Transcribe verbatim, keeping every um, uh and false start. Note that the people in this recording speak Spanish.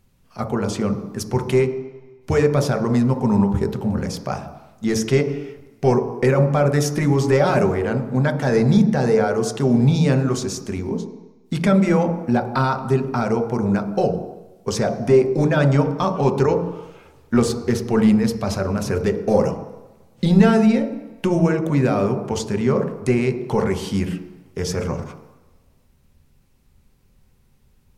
a colación es porque puede pasar lo mismo con un objeto como la espada. Y es que por, era un par de estribos de aro, eran una cadenita de aros que unían los estribos, y cambió la A del aro por una O. O sea, de un año a otro, los espolines pasaron a ser de oro. Y nadie tuvo el cuidado posterior de corregir ese error.